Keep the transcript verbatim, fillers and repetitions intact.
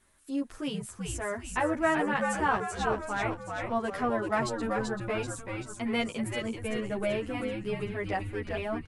You please, please sir. sir. I would rather I would not tell, she replied, while the color rushed over her face, and then instantly faded away again, leaving her deathly pale.